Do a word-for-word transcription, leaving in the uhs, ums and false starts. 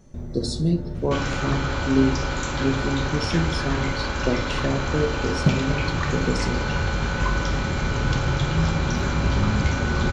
The smith was found asleep, making hissing sounds that shattered the silence of the desert.